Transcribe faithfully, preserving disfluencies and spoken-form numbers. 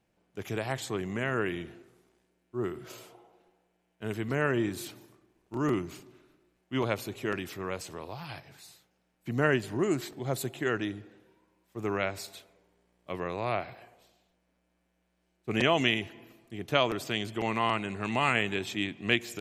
that could actually marry Ruth. And if he marries Ruth, we will have security for the rest of our lives. If he marries Ruth, we'll have security for the rest of our lives. So Naomi, you can tell there's things going on in her mind as she makes